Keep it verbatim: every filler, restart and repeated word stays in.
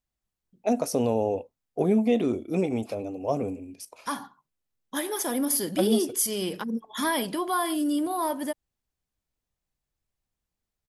なんかその、泳げる海みたいなのもあるんですか？あ、あります、あります。ビあります。ーチ、あの、はい、ドバイにもアブダ